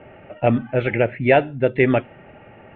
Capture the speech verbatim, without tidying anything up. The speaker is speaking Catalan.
amb esgrafiat de tema.